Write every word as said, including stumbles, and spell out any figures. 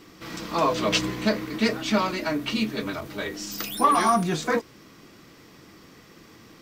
Oh, Gloucester, get Charlie and keep him in a place. Well, I'm just...